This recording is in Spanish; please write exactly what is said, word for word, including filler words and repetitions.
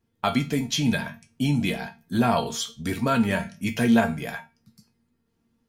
Habita en China, India, Laos, Birmania y Tailandia.